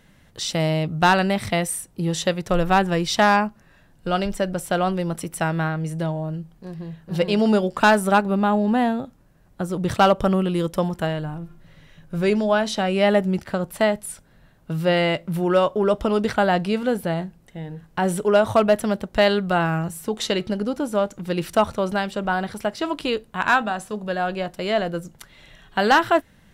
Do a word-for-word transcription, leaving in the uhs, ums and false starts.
שבעל הנכס יושב איתו לבד, והאישה לא נמצאת בסלון והיא מציצה מהמסדרון. Mm-hmm, ואם mm-hmm. הוא מרוכז רק במה הוא אומר, אז הוא בכלל לא פנוי ללרתום אותה אליו. ואם הוא רואה שהילד מתקרצץ, ו- והוא לא, הוא לא פנוי בכלל להגיב לזה, כן. אז הוא לא יכול בעצם לטפל בסוג של התנגדות הזאת, ולפתוח את האוזניים של בעל הנכס להקשיבו, כי האבא עסוק בלהרגיע את הילד. אז הלחץ